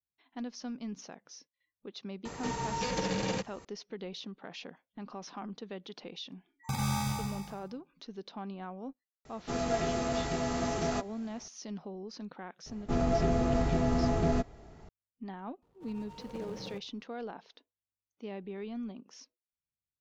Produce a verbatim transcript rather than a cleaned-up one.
and of some insects, which may become pests without this predation pressure and cause harm to vegetation. The montado, to the tawny owl, offers refuge, as his owl nests in holes and cracks in the trunks of woodland trees. Now we move to the illustration to our left, the Iberian lynx.